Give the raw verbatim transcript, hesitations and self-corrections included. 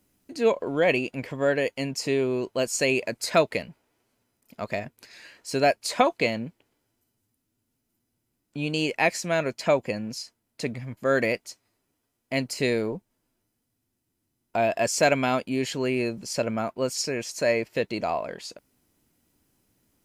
do it already and convert it into, let's say, a token. Okay, so that token, you need X amount of tokens to convert it into a, a set amount, usually the set amount, let's just say fifty dollars.